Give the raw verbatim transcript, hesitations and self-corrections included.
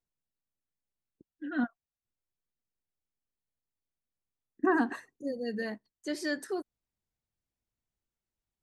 对对对，就是兔子。